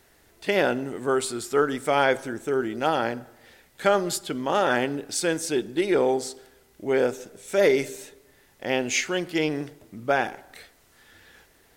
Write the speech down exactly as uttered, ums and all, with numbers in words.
ten, verses thirty-five through thirty-nine, comes to mind since it deals with faith and shrinking back.